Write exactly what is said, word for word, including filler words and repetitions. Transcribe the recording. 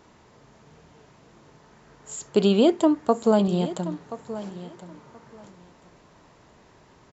с приветом по планетам